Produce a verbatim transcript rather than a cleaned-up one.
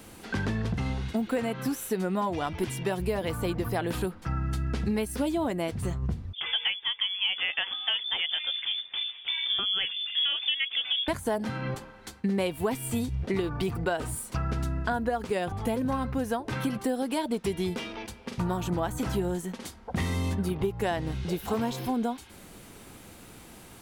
On connaît tous ce moment où un petit burger essaye de faire le show. Mais soyons honnêtes. Personne. Mais voici le Big Boss. Un burger tellement imposant qu'il te regarde et te dit « Mange-moi si tu oses ». Du bacon, du fromage fondant